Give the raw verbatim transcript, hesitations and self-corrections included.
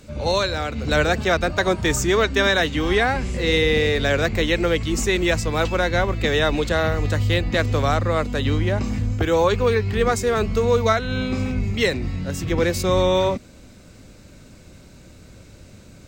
Oh, la, la verdad es que bastante acontecido por el tema de la lluvia. Eh, la verdad es que ayer no me quise ni asomar por acá porque veía mucha, mucha gente, harto barro, harta lluvia. Pero hoy como que el clima se mantuvo igual bien, así que por eso